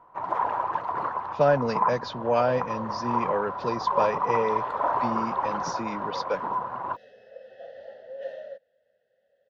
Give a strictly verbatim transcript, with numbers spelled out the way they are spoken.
Finally, x, y, and z are replaced by a, b, and c respectively.